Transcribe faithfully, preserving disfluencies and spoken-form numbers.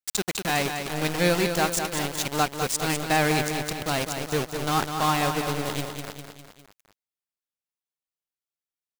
to the cave, and when early dusk came, she lugged the stone barriers into place and built a night fire with a warning.